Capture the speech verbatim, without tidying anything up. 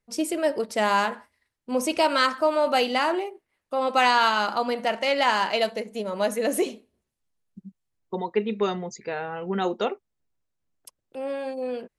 Muchísimo escuchar música más como bailable, como para aumentarte la, el autoestima, vamos a decirlo así. ¿Cómo qué tipo de música? ¿Algún autor? Mm,